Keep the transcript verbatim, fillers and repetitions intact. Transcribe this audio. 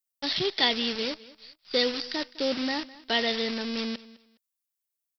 En el lenguaje caribe se usa turna para denominar